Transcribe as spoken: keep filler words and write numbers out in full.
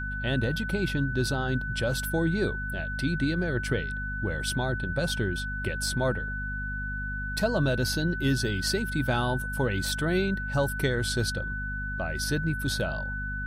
and education designed just for you at T D Ameritrade, where smart investors get smarter. Telemedicine is a safety valve for a strained healthcare system by Sidney Fussell.